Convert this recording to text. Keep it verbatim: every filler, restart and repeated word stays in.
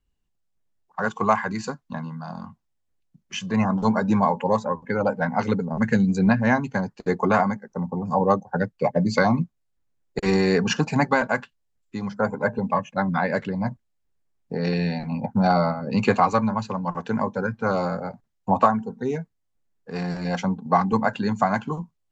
حاجات كلها حديثه يعني، ما مش الدنيا عندهم قديمه او تراث او كده، لا يعني اغلب الاماكن اللي نزلناها يعني كانت كلها اماكن، كانوا كلها اوراق وحاجات حديثه يعني. إيه مشكلتي هناك بقى الاكل، في مشكله في الاكل، ما تعرفش تعمل معاه اكل هناك. إيه يعني احنا يمكن اتعذبنا مثلا مرتين او ثلاثه في مطاعم تركيه، إيه عشان بقى عندهم اكل ينفع ناكله،